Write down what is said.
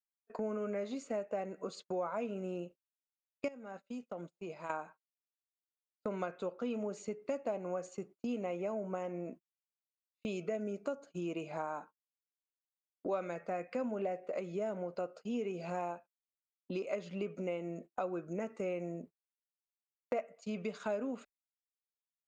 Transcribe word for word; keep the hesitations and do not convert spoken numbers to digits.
تكون نجسة أسبوعين كما في طمسها، ثم تقيم ستة وستين يوماً في دم تطهيرها. ومتى كملت أيام تطهيرها لأجل ابن أو ابنة، تأتي بخروف